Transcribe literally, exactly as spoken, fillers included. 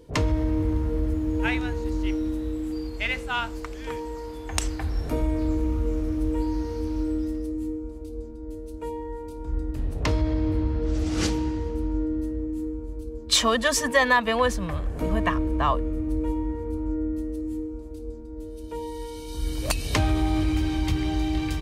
台湾出身テレサ・ルー。球就是在那边，为什么你会打不到？